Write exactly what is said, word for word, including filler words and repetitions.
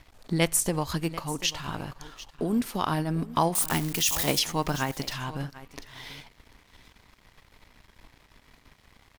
letzte Woche gecoacht habe und vor allem auf ein Gespräch vorbereitet habe.